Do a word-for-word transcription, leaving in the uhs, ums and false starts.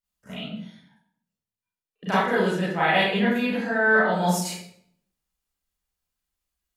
Doctor Elizabeth Wright, I interviewed her almost